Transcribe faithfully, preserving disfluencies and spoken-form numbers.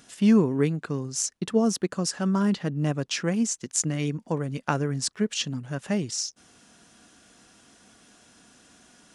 few wrinkles, it was because her mind had never traced its name or any other inscription on her face.